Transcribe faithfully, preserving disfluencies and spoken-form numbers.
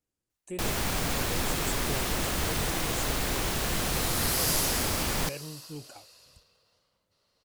tenen diferents governs locals.